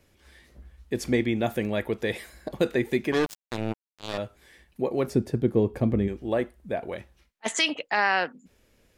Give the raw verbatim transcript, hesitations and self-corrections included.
it's maybe nothing like what they what they think it is. Uh, what what's a typical company like that way? I think uh,